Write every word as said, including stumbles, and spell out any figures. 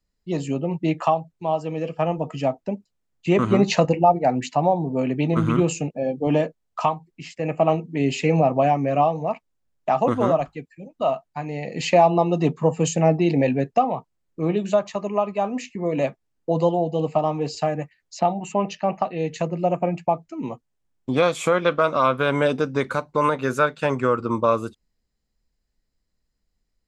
geziyordum. Bir kamp malzemeleri falan bakacaktım. Hı Yeni hı. çadırlar gelmiş, tamam mı böyle? Hı Benim hı. biliyorsun e, böyle kamp işlerine falan bir şeyim var. Bayağı merakım var. Ya Hı hobi hı. olarak yapıyorum da hani şey anlamda değil, profesyonel değilim elbette ama öyle güzel çadırlar gelmiş ki böyle odalı odalı falan vesaire. Sen bu son çıkan ta- e, çadırlara falan hiç baktın mı? Ya şöyle ben A V M'de Decathlon'a gezerken gördüm bazı